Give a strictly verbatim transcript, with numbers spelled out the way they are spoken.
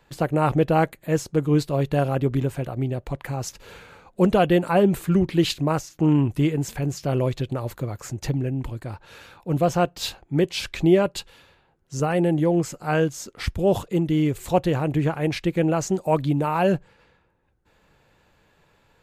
Samstagnachmittag. Es begrüßt euch der Radio Bielefeld Arminia Podcast. Unter den Almflutlichtmasten, die ins Fenster leuchteten, aufgewachsen. Tim Lindenbrücker. Und was hat Mitch Kniert seinen Jungs als Spruch in die Frottee-Handtücher einsticken lassen? Original.